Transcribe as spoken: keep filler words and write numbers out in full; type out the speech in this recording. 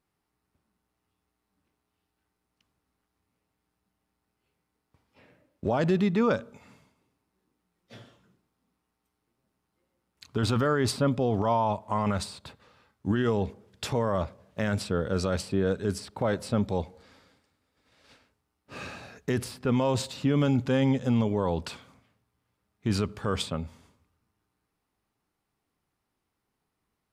Why did he do it? There's a very simple, raw, honest, real Torah answer as I see it. It's quite simple. It's the most human thing in the world. He's a person.